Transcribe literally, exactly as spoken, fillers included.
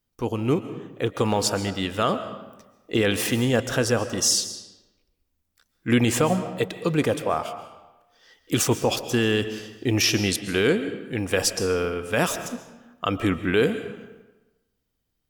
Pour nous, elle commence à midi vingt et elle finit à treize heures dix. L'uniforme est obligatoire. Il faut porter une chemise bleue, une veste verte, un pull bleu,